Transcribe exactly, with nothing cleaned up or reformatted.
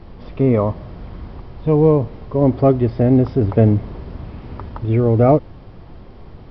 scale. So we'll go and plug this in. This has been zeroed out.